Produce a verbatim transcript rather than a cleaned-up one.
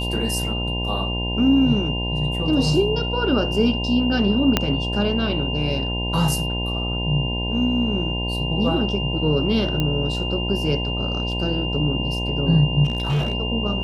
きっとレストランとか、うん。そういうでもシンガポールは税金が日本みたいに引かれないので、ああ、そっか。うん。そこが、日本は結構ね、あの所得税とかが引かれると思うんですけど、うんうん、はい。そこが